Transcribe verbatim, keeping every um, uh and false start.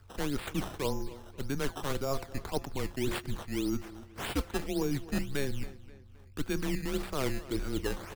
call your sister, and then I cried out at the top of my voice to hear it, except for all I did men, but then maybe the signs they heard us.